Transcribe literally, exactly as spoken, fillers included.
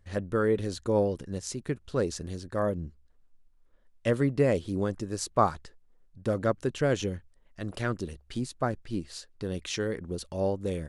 had buried his gold in a secret place in his garden. Every day he went to this spot, dug up the treasure, and counted it piece by piece to make sure it was all there.